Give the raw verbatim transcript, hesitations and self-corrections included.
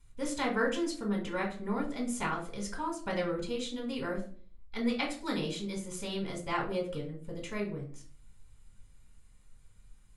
This divergence from a direct north and south is caused by the rotation of the Earth, and the explanation is the same as that we have given for the trade winds.